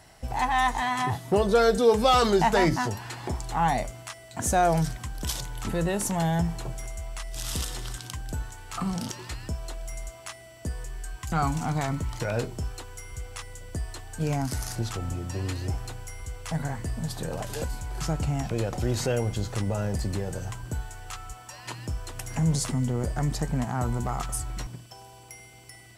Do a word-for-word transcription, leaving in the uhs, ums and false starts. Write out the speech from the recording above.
Don't turn into a vomit station. All right, so for this one, oh, okay. Got it? Yeah. This is gonna be a doozy. Okay, let's do it like this, because I can't. So we got three sandwiches combined together. I'm just gonna do it. I'm taking it out of the box.